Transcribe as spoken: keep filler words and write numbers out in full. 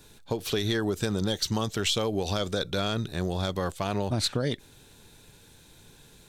hopefully here within the next month or so, we'll have that done, and we'll have our final. That's great.